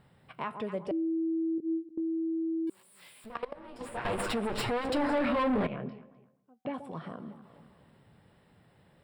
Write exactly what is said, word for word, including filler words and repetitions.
After the death, Naomi decides to return to her homeland of Bethlehem.